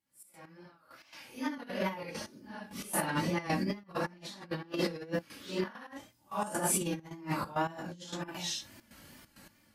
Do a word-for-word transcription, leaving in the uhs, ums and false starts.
Hiszen nem volt és nem idő kínált, az a cím ennek a zsomás